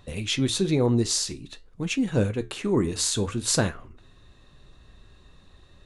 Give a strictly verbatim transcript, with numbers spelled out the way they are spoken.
She was sitting on this seat when she heard a curious sort of sound.